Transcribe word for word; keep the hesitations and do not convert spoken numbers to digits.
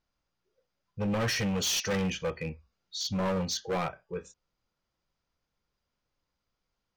The Martian was strange-looking, small and squat, with